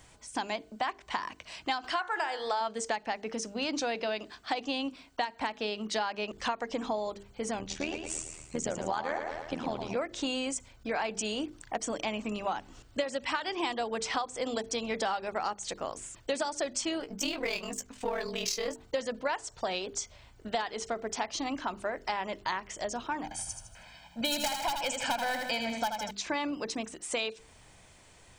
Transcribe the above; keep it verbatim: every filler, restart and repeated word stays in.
Summit backpack. Now, Copper and I love this backpack because we enjoy going hiking, backpacking, jogging. Copper can hold his own treats, his own water, can hold your keys, your I D, absolutely anything you want. There's a padded handle which helps in lifting your dog over obstacles. There's also two D-rings for leashes. There's a breastplate that is for protection and comfort, and it acts as a harness. The backpack is covered in reflective trim, which makes it safe.